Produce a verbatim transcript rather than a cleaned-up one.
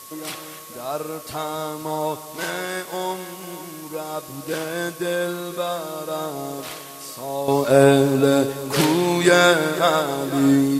در تمام عمر عبد دلبرم سائل کوی علی